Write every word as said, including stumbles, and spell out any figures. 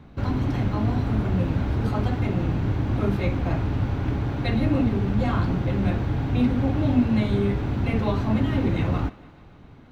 ต้องเข้าใจป่าวว่าคนคนหนึ่งคือเขาจะเป็น perfect แบบเป็นให้มึงทุกอย่างเป็นแบบมีทุกๆมุมในในตัวเขาไม่ได้อยู่แล้วอะ